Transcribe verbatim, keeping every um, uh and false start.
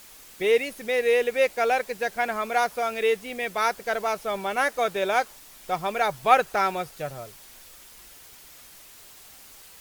Paris में railway clerk जखन हमरासँ अंग्रेजीमे बात करबासँ मना कऽ देलक तऽ हमरा बड़ तामस चढ़ल।